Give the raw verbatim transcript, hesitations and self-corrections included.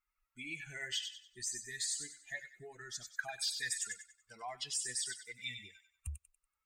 Beerhurst is the district headquarters of Kutch District, the largest district in India.